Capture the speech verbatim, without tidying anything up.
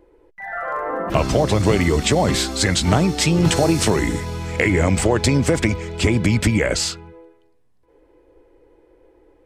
A Portland radio choice since nineteen twenty-three. A M fourteen fifty K B P S.